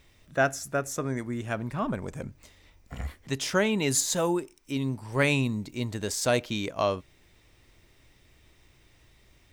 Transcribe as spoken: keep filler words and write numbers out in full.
That's that's something that we have in common with him. The train is so ingrained into the psyche of